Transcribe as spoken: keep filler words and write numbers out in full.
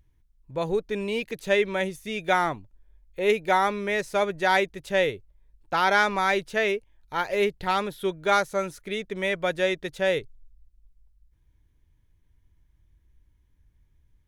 बहुत नीक छै महिषी गाम, एहि गाममे सब जाति छै, तारा माय छै आ एहिठाम सुग्गा संस्कृतमे बजैत छै।